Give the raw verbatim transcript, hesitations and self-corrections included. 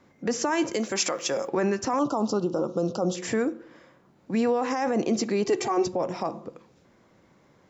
Besides infrastructure, when the town council development comes true, we will have an integrated transport hub.